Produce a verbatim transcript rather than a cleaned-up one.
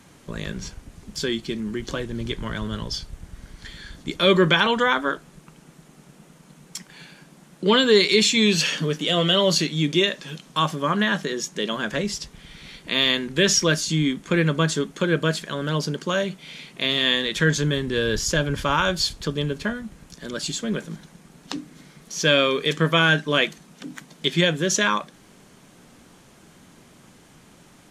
lands, so you can replay them and get more elementals. The Ogre Battle Driver. One of the issues with the elementals that you get off of Omnath is they don't have haste, and this lets you put in a bunch of put a bunch of elementals into play, and it turns them into seven fives till the end of the turn, and lets you swing with them. So it provides, like, if you have this out,